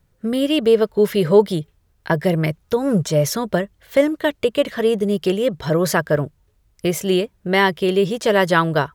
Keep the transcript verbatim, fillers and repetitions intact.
मेरी बेवकूफी होगी अगर मैं तुम जैसों पर फिल्म का टिकट खरीदने के लिए भरोसा करूँ, इसलिए मैं अकेले ही चला जाऊँगा।